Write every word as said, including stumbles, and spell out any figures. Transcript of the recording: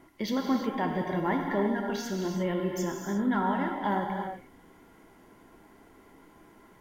És la quantitat de treball que una persona realitza en una hora a